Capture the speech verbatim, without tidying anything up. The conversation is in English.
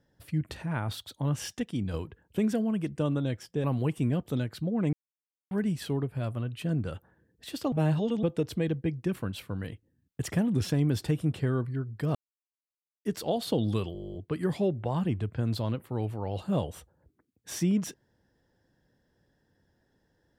a few tasks on a sticky note, things I want to get done the next day. I'm waking up the next morning, I already sort of have an agenda. It's just a little bit that's made a big difference for me. It's kind of the same as taking care of your gut. It's also little, but your whole body depends on it for overall health. Seeds